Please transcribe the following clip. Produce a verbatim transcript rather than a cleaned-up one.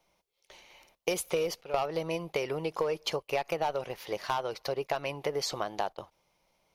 Este es probablemente el único hecho que ha quedado reflejado históricamente de su mandato.